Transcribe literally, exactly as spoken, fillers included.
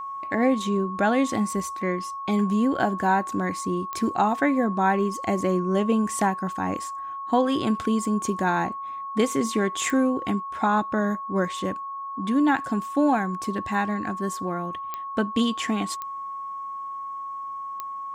I urge you, brothers and sisters, in view of God's mercy, to offer your bodies as a living sacrifice, holy and pleasing to God. This is your true and proper worship. Do not conform to the pattern of this world, but be transformed.